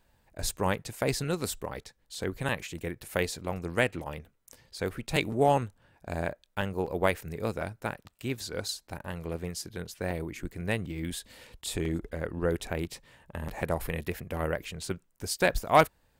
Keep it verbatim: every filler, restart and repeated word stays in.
a sprite to face another sprite. So we can actually get it to face along the red line. So if we take one uh, angle away from the other, that gives us that angle of incidence there, which we can then use to uh, rotate and head off in a different direction. So the steps that I've